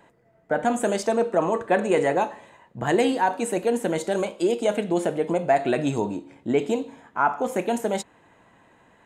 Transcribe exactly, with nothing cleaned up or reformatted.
प्रथम सेमेस्टर में प्रमोट कर दिया जाएगा। भले ही आपकी सेकेंड सेमेस्टर में एक या फिर दो सब्जेक्ट में बैक लगी होगी, लेकिन आपको सेकेंड सेमेस्टर